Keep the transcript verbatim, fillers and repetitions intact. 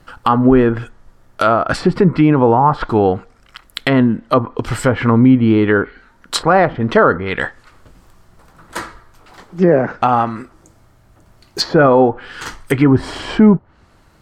I'm with uh, assistant dean of a law school and a, a professional mediator slash interrogator. Yeah. Um. So, like, it was super